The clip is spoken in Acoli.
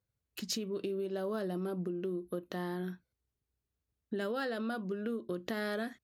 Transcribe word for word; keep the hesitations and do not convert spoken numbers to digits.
kicibo i wi lawala ma bulu otara. Lawala ma bulu otara